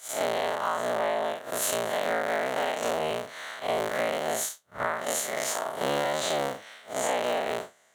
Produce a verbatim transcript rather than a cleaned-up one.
And on the way, like, looking that you were very vaccinated and ready to practice yourself. You mentioned that you